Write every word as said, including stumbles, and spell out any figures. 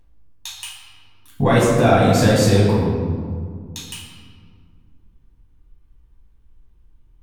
Why star inside circle?